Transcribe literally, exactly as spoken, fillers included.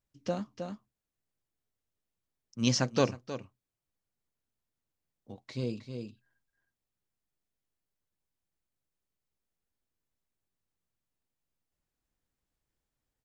Ni es actor. Ni es actor. Ok. Ok.